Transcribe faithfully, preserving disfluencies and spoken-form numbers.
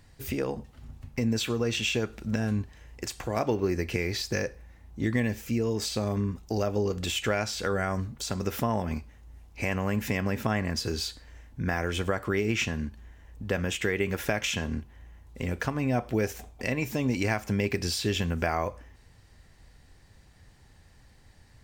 feel in this relationship, then it's probably the case that you're going to feel some level of distress around some of the following: handling family finances, matters of recreation, demonstrating affection, you know, coming up with anything that you have to make a decision about.